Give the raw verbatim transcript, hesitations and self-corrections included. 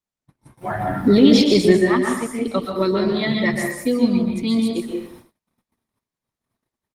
Lich is the last city of Wallonia that still maintains a